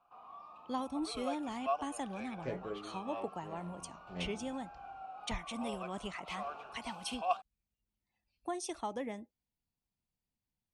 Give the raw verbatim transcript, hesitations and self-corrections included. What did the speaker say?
老同学来巴塞罗那玩，毫不拐弯抹角，直接问：这儿真的有裸体海滩？快带我去！关系好的人